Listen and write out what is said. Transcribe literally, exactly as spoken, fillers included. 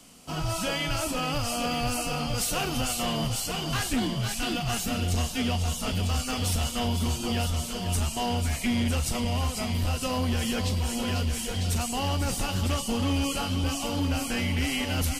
زینبم سر زنان علی من الازل تا قیامت منم ثنا گوید تمام ایل و توانم فدای یک موید تمام فخر و غرورم به عالمین است